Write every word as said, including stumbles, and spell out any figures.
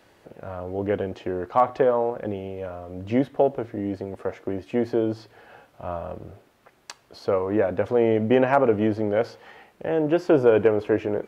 Uh, we'll get into your cocktail, any um, juice pulp if you're using fresh squeezed juices. Um, so yeah, definitely be in the habit of using this. And just as a demonstration,